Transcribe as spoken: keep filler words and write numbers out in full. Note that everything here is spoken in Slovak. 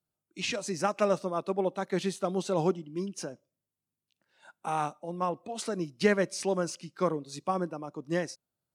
Išiel si za telefónom a to bolo také, že si tam musel hodiť mince. A on mal posledných deväť slovenských korún, to si pamätám ako dnes.